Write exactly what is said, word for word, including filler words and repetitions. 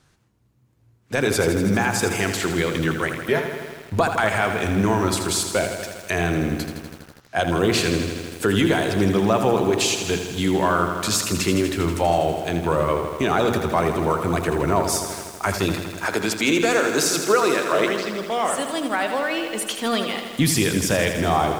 That is a massive hamster wheel in your brain. Yeah. But I have enormous respect and admiration for you guys. I mean, the level at which that you are just continuing to evolve and grow. You know, I look at the body of the work and like everyone else, I think, how could this be any better? This is brilliant, right? Raising the bar. Sibling rivalry is killing it. You see it and say, no, I,